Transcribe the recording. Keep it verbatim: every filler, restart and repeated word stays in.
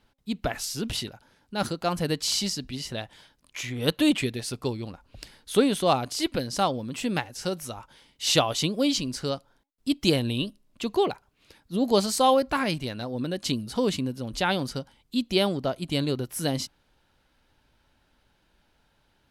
一百十匹了，那和刚才的七十比起来，绝对绝对是够用了。所以说啊，基本上我们去买车子啊，小型微型车 一点零 就够了。如果是稍微大一点的，我们的紧凑型的这种家用车 一点五 到 一点六 的自然吸